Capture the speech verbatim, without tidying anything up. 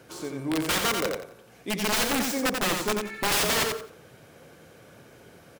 person who has ever lived, each and every single person who ever